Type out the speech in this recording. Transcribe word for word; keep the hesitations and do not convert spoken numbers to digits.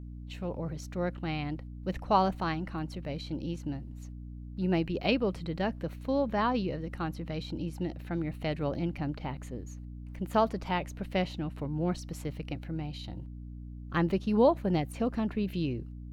natural or historic land with qualifying conservation easements. You may be able to deduct the full value of the conservation easement from your federal income taxes. Consult a tax professional for more specific information. I'm Vicki Wolf, and that's Hill Country View.